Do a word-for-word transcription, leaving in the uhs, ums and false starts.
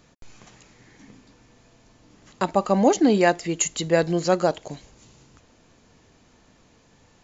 а пока можно я отвечу тебе одну загадку